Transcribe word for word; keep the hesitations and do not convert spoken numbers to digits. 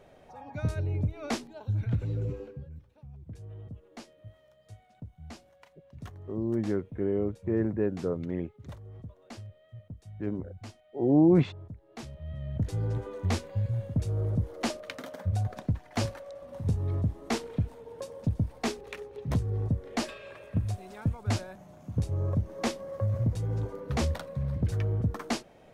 Saan galing yun? Uy, yo creo que el del dos mil. Uy.